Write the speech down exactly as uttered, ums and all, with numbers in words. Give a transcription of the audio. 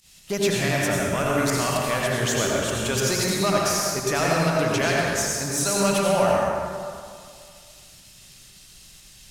Get your hands on buttery soft cashmere sweaters for just sixty bucks, Italian leather jackets, and so much more.